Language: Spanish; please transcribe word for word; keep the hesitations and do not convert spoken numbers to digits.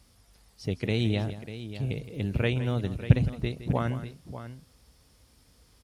Se creía que el reino del preste Juan